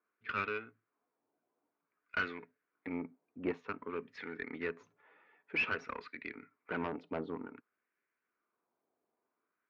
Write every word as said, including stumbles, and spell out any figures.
gerade, also im Gestern oder beziehungsweise im Jetzt, für Scheiße ausgegeben, wenn man es mal so nimmt.